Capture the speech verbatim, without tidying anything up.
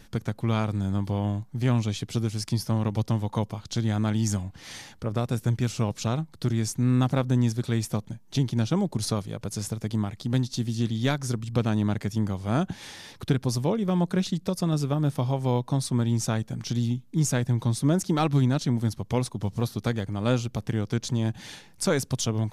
spektakularny, no bo wiąże się przede wszystkim z tą robotą w okopach, czyli analizą, prawda? To jest ten pierwszy obszar, który jest naprawdę niezwykle istotny. Dzięki naszemu kursowi A P C Strategii Marki będziecie wiedzieli, jak zrobić badanie marketingowe, które pozwoli wam określić to, co nazywamy fachowo consumer insightem, czyli insightem konsumenckim, albo inaczej mówiąc po polsku, po prostu tak jak należy, patriotycznie, co jest potrzebą